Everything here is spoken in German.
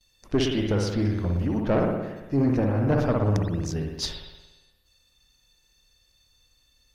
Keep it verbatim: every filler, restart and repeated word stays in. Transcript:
besteht aus vielen Computern, die miteinander verbunden sind.